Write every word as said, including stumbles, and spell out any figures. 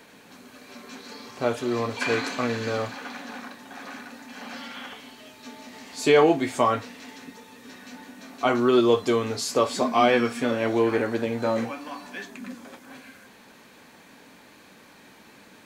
path that we want to take. I don't even know. So yeah, we'll be fine. I really love doing this stuff, so I have a feeling I will get everything done.